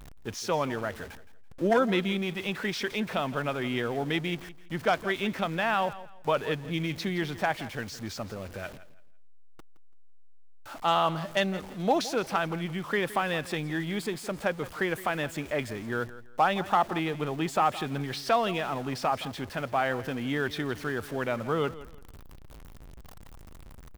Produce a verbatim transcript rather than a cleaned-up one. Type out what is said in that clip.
It's still on your record. Or maybe you need to increase your income for another year, or maybe you've got great income now, but it, you need two years of tax returns to do something like that. Um, and most of the time when you do creative financing, you're using some type of creative financing exit. You're buying a property with a lease option, then you're selling it on a lease option to a tenant buyer within a year or two or three or four down the road.